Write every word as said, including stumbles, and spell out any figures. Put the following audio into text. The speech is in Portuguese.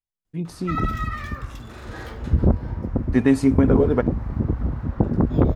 vinte e cinco. Você tem cinquenta agora, vai.